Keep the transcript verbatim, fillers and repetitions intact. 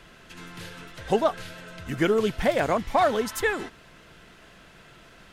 Hold up. You get early payout on parlays, too.